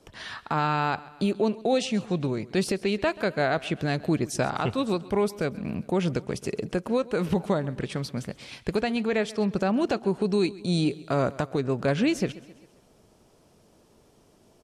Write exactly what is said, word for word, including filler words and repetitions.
А, и он очень худой. То есть это и так, как общипанная курица, а тут вот просто кожа до кости. Так вот, в буквальном причем смысле. Так вот, они говорят, что он потому такой худой и э, такой долгожитель,